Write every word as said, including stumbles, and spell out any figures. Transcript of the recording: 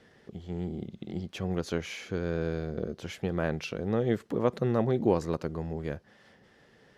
i, i ciągle coś, e, coś mnie męczy. No i wpływa to na mój głos, dlatego mówię.